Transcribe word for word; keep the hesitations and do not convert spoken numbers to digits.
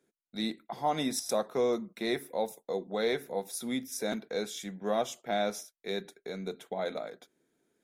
The honeysuckle gave off a wave of sweet scent as she brushed past it in the twilight.